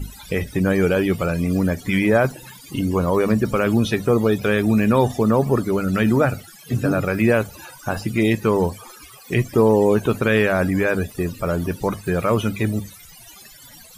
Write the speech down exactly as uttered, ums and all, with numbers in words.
este, no hay horario para ninguna actividad, y bueno, obviamente para algún sector puede traer algún enojo, ¿no? Porque bueno, no hay lugar, esta es la realidad. Así que esto esto esto trae a aliviar este, para el deporte de Rawson, que es muy